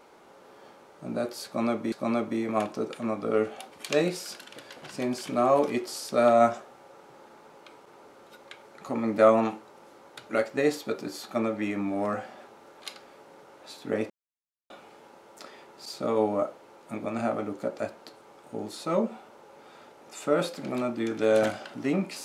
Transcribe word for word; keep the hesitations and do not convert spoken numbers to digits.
and that's gonna be gonna be mounted another place, since now it's uh, coming down like this, but it's gonna be more straight. So uh, I'm gonna have a look at that also. First I'm gonna do the links.